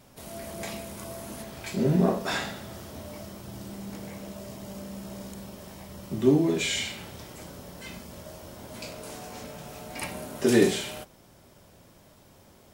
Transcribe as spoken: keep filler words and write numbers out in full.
Uma, duas, três.